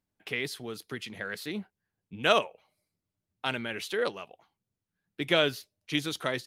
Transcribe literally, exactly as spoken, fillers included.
case was preaching heresy? No, on a magisterial level, because Jesus Christ